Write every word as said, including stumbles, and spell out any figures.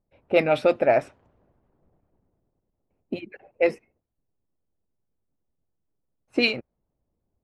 que nosotras. Y es, sí,